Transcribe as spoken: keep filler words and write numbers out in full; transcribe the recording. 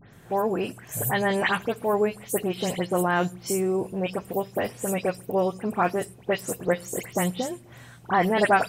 four weeks. And then after four weeks, the patient is allowed to make a full fist, so make a full composite fist with wrist extension. Uh, and then about